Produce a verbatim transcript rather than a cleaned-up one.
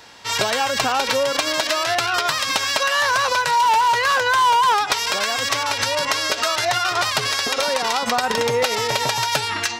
দয়ার সাগর দয়া দয়ার সাগর দয়া আমারে